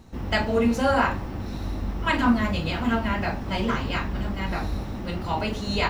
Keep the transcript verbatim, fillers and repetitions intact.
แต่โปรดิวเซอร์อ่ะมันทำงานอย่างเงี้ยมันทำงานแบบไหลๆอ่ะมันทำงานแบบเหมือนขอไปทีอ่ะ